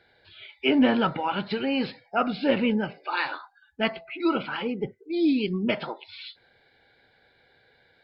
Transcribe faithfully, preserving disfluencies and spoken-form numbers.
In their laboratories, observing the fire that purified the metals.